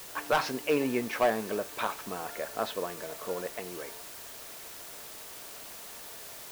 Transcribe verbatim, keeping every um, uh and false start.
That's an alien triangular path marker. That's what I'm going to call it anyway.